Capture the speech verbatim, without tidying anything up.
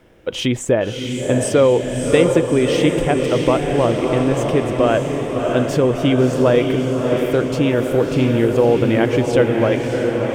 what she said. And so basically she kept a butt plug in this kid's butt until he was like thirteen or fourteen years old, and he actually started like